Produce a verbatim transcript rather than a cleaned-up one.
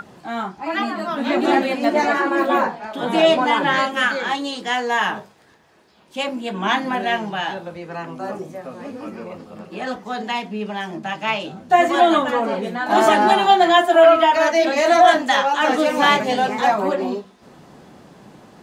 Today naranga ani kala. Kem man marang ba. Lebih berang tadi. Yel kondai bi berang takai. Tadi no no. Usah ni mana ngasar orang dah. Tadi merah anda. Aku saja aku ni.